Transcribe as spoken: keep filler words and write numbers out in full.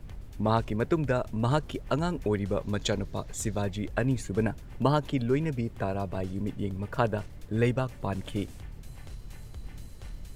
ꯃꯍꯥꯛꯀꯤ ꯃꯇꯨꯡꯗ ꯃꯍꯥꯛꯀꯤ ꯑꯉꯥꯡ ꯑꯣꯏꯔꯤꯕ ꯃꯆꯥꯅꯨꯄꯥ ꯁꯤꯚꯥꯖꯤ ꯑꯅꯤꯁꯨꯕꯅ ꯃꯍꯥꯛꯀꯤ ꯂꯣꯏꯅꯕꯤ ꯇꯥꯔꯥꯕꯥꯏꯒꯤ ꯃꯤꯠꯌꯦꯡ ꯃꯈꯥꯗ ꯂꯩꯕꯥꯛ ꯄꯥꯟꯈꯤ꯫